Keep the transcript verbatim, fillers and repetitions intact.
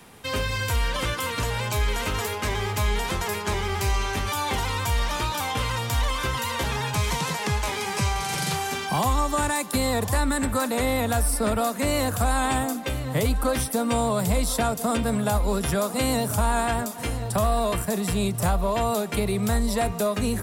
آواره کرده من گله لسراغ خم هی کشتم و هی شوتاندم لعجاق خم تا خرجی توا کری من جداغی